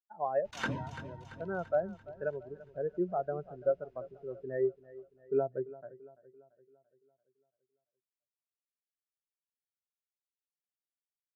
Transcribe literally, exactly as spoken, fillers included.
وعيطت عليها، بس أنا فاهم قُلت لها مبروك مش عارف إيه، وبعدها مثلًا بدأت أرفع صوتي قُلت لها إيه، كل واحد بقى يشوف حاله.